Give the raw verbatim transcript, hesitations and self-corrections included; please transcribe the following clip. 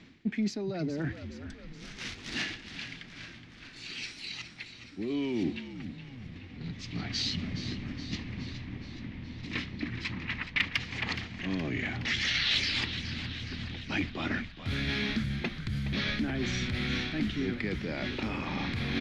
piece of leather. Whoa. That's nice. Oh, yeah. Light butter. Nice. Thank you. Look at that. Oh.